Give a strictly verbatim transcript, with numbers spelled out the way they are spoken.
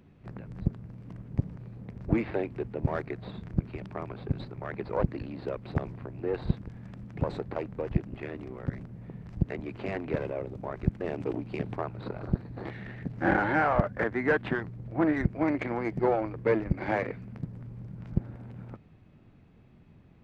We think that the markets, we can't promise this, the markets ought to ease up some from this, plus a tight budget in January. And you can get it out of the market then, but we can't promise that. Now, how, have you got your, when, you, when can we go on the billion and a half?